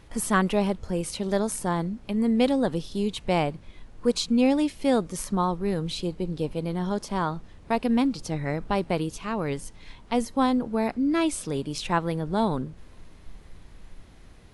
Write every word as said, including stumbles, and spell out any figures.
Cassandra had placed her little son in the middle of a huge bed, which nearly filled the small room she had been given in a hotel recommended to her by Betty Towers as one where nice ladies traveling alone